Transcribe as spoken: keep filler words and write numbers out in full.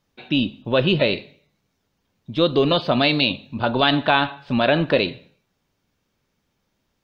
व्यक्ति वही है जो दोनों समय में भगवान का स्मरण करे।